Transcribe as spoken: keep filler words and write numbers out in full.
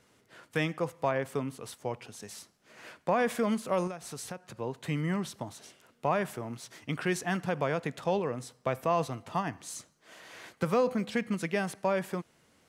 Think of biofilms as fortresses. Biofilms are less susceptible to immune responses. Biofilms increase antibiotic tolerance by a thousand times. Developing treatments against biofilms